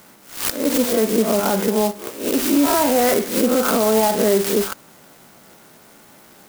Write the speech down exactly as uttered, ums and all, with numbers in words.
If you feel people uncomfortable, if you got hair, it's super curly after it's just